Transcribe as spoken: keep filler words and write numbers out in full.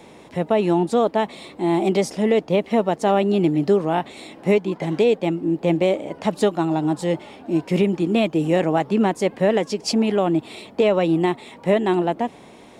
Peppa Yongzo, the Industry Peppa Zawani Midura, Pedi Tande, Tembe, Tapzo Ganglangazu, Kurim Dine, the Yorwa, Dimaze, Perla Chimiloni, Dewaina, Pernang Lata.